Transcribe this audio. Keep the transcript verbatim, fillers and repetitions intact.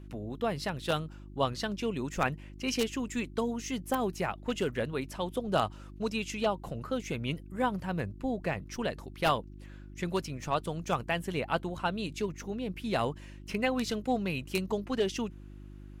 不断上升，网上就流传这些数据都是造假或者人为操纵的，目的是要恐吓选民，让他们不敢出来投票。全国警察总长丹斯里阿都哈密就出面辟谣，前代卫生部每天公布的数据